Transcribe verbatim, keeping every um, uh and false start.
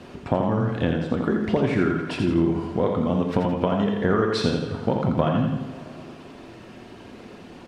Palmer, and it's my great pleasure to welcome on the phone Vanya Erickson. Welcome, Vanya.